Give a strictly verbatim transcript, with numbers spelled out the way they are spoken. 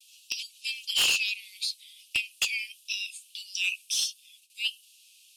Open the shutters and turn off the lights.